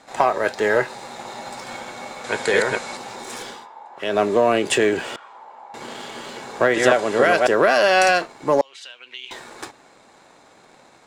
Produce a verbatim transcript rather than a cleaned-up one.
pot right there, right there, and I'm going to raise that one right there, right below seventy.